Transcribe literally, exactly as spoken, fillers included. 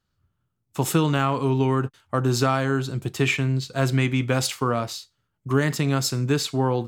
Fulfill now, O Lord, our desires and petitions as may be best for us, granting us in this world